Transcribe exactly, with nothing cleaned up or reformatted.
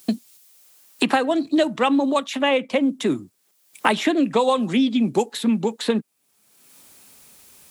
If I want to know Brahman, what should I attend to? I shouldn't go on reading books and books and